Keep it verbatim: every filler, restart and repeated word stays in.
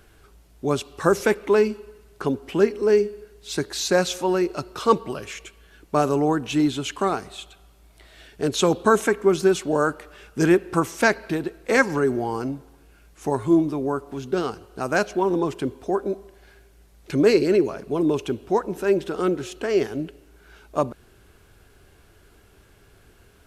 was perfectly, completely, successfully accomplished by the Lord Jesus Christ. And so perfect was this work that it perfected everyone for whom the work was done. Now that's one of the most important, to me anyway, one of the most important things to understand about